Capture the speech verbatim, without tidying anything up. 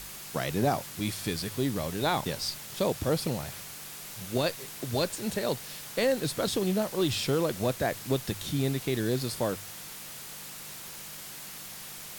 write it out. We physically wrote it out. Yes. So personal life, what what's entailed, and especially when you're not really sure like what that what the key indicator is as far as